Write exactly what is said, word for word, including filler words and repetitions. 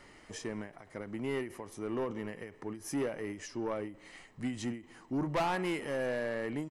insieme a carabinieri, forze dell'ordine e polizia e i suoi vigili urbani. Eh,